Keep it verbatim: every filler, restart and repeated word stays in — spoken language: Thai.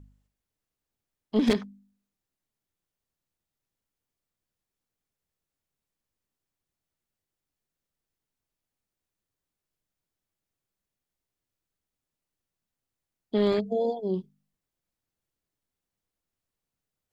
อือฮึอืม